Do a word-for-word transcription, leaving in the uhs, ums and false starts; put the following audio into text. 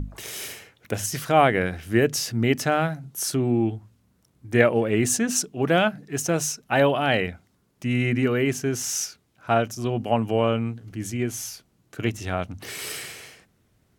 Das ist die Frage. Wird Meta zu der Oasis oder ist das I O I, die die Oasis halt so bauen wollen, wie sie es für richtig halten?